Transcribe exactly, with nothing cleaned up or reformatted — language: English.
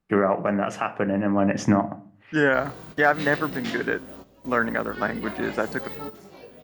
figure out when that's happening and when it's not. Yeah. Yeah, I've never been good at learning other languages. I took a